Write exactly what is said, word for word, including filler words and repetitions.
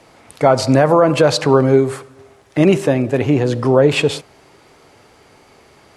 God's never unjust to remove anything that he has graciously